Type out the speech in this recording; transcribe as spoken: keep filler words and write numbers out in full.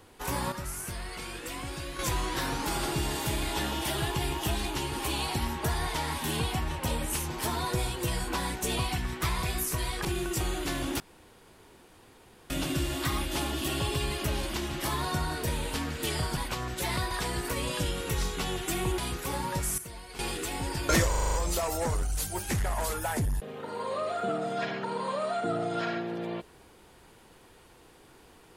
Online.